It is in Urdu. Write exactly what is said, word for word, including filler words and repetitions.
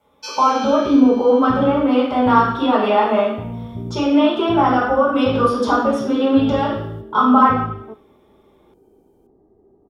اور دو ٹیموں کو مدرے میں تعینات کیا گیا ہے۔ چنئی کے میلاپور میں دو سو چھبیس ملی میٹر، امباٹی